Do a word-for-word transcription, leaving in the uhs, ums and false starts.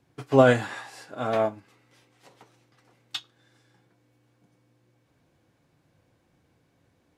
to play. Um,